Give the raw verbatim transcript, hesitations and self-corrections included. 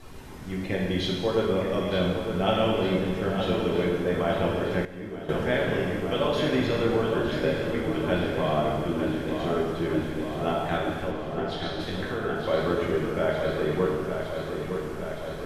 You can be supportive of, of them, not only in terms of the way that they might help protect you and your family, but also these other workers that you depend upon, who deserve to not have health risks incurred by virtue of the fact that they work.